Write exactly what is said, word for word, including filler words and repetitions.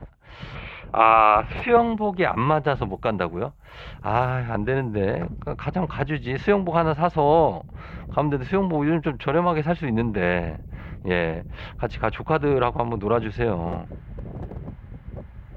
아, 수영복이 안 맞아서 못 간다고요? 아, 안 되는데. 가장 가주지. 수영복 하나 사서 가면 되는데, 수영복 요즘 좀 저렴하게 살 수 있는데. 예. 같이 가, 조카들하고 한번 놀아주세요.